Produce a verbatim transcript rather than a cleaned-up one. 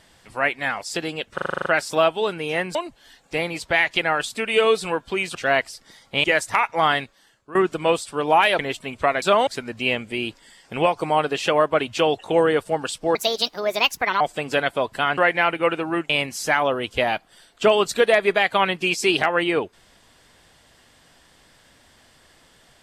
Right now, sitting at press level in the end zone. Danny's back in our studios, and we're pleased with Tracks and guest hotline. Root, the most reliable conditioning product zones in the D M V. And welcome onto the show our buddy Joel Corey, a former sports agent who is an expert on all things N F L content. Right now to go to the Root and salary cap. Joel, it's good to have you back on in D C. How are you?